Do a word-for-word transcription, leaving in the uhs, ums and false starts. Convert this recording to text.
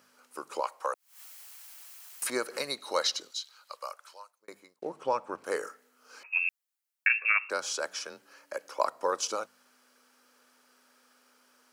for clock parts. If you have any questions about clock making or clock repair, section at clock parts dot com.